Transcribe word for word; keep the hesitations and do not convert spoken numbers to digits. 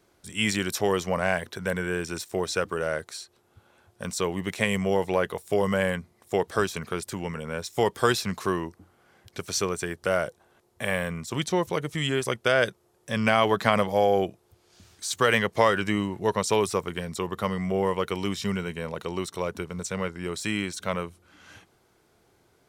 It's easier to tour as one act than it is as four separate acts. And so we became more of like a four-man, four-person, because two women in there, it's four-person crew to facilitate that. And so we toured for like a few years like that, and now we're kind of all spreading apart to do work on solo stuff again. So we're becoming more of like a loose unit again, like a loose collective, in the same way that the O C is kind of